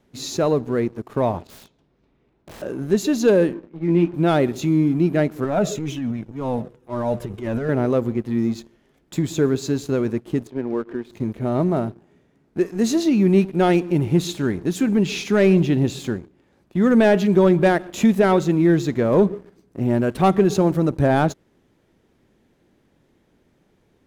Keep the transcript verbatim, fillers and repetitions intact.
celebrate the cross. Uh, this is a unique night. It's a unique night for us. Usually we, we all are all together, and I love we get to do these two services so that way the kidsmen workers can come. Uh, th- this is a unique night in history. This would have been strange in history. If you were to imagine going back two thousand years ago and uh, talking to someone from the past,